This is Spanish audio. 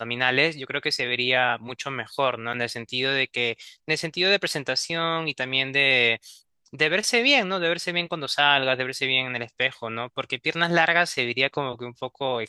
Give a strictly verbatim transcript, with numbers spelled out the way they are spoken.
abdominales, yo creo que se vería mucho mejor, ¿no? En el sentido de que, en el sentido de presentación y también de, de verse bien, ¿no? De verse bien cuando salgas, de verse bien en el espejo, ¿no? Porque piernas largas se vería como que un poco